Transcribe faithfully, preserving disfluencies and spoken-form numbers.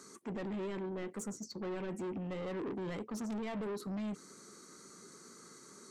كده، اللي هي القصص الصغيرة دي، القصص اللي هي بالرسومات.